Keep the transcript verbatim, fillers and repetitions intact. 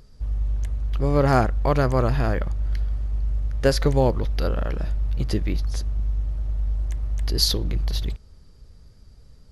Vad var det här? Ja, det var det här, ja. Det ska vara blått där, eller? Inte vitt. Det såg inte snyggt.